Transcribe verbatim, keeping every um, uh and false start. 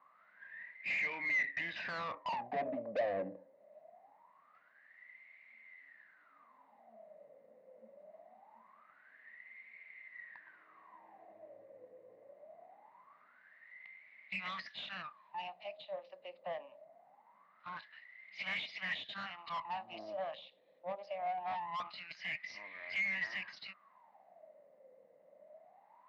Show me a picture of the Big Bang. You must show me a picture of the Big Bang. Good. Slash slash time dot movie slash one zero one one two six zero six two.